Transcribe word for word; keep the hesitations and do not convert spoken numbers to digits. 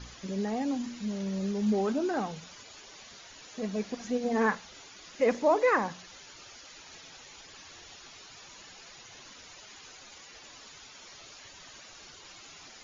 né? No, no, no molho, não. Você vai cozinhar, refogar.